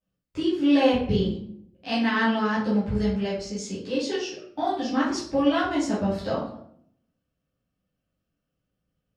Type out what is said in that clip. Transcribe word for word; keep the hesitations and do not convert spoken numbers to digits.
Τι βλέπει ένα άλλο άτομο που δεν βλέπεις εσύ και ίσως όντως μάθεις πολλά μέσα από αυτό.